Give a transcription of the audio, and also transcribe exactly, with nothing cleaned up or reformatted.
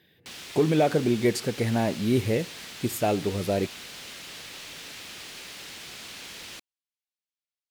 कुल मिलाकर Bill Gates का कहना ये है कि साल दो हज़ार